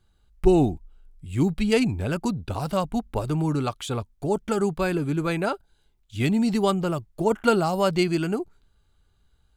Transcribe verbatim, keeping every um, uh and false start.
అబ్బో! యుపిఐ నెలకు దాదాపు పదమూడు లక్షల కోట్ల రూపాయల విలువైన ఎనిమిది వందల కోట్ల లావాదేవీలను